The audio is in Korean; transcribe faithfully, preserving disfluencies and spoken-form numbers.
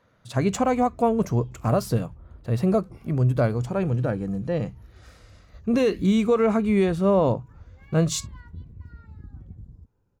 자기 철학이 확고한 건 조, 알았어요. 자기 생각이 뭔지도 알고 철학이 뭔지도 알겠는데 근데 이거를 하기 위해서 난 시,